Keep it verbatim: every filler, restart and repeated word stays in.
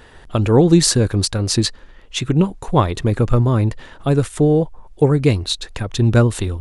Under all these circumstances, she could not quite make up her mind either for or against Captain Bellfield.